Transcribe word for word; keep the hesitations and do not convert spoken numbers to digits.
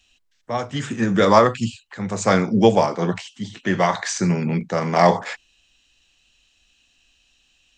war, die, war wirklich, kann man fast sagen, Urwald, war wirklich dicht bewachsen und, und dann auch